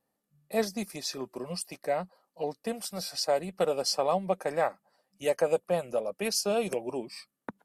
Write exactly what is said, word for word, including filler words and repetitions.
És difícil pronosticar el temps necessari per a dessalar un bacallà, ja que depèn de la peça i del gruix.